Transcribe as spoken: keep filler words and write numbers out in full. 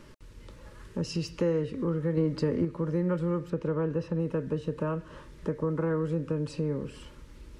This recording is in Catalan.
Assisteix, organitza i coordina els grups de treball de sanitat vegetal de conreus intensius.